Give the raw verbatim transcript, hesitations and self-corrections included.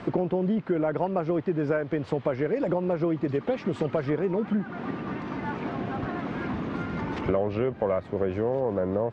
Quand on dit que la grande majorité des A M P ne sont pas gérés, la grande majorité des pêches ne sont pas gérées non plus. L'enjeu pour la sous-région maintenant,